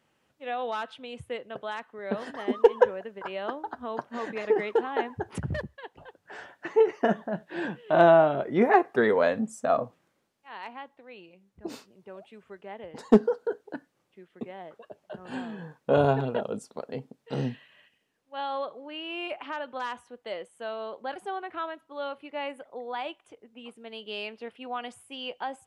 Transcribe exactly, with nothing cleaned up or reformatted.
you know, watch me sit in a black room and enjoy the video. Hope hope you had a great time. uh, you had three wins, so. Yeah, I had three. Don't don't you forget it. Don't you forget. Oh, no. uh, that was funny. Well, we had a blast with this, so let us know in the comments below if you guys liked these mini games or if you want to see us